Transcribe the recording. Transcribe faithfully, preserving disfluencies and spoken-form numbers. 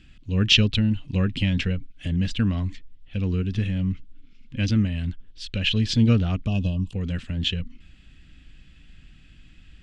Lord Chiltern, Lord Cantrip, and Mister Monk had alluded to him as a man specially singled out by them for their friendship.